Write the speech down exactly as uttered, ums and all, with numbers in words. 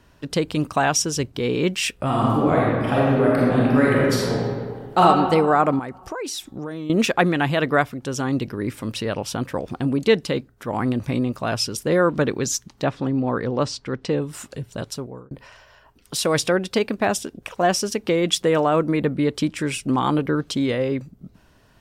taking classes at Gage. Um, who I highly recommend, great at school. Um, they were out of my price range. I mean, I had a graphic design degree from Seattle Central, and we did take drawing and painting classes there, but it was definitely more illustrative, if that's a word. So I started taking classes at Gage. They allowed me to be a teacher's monitor, T A.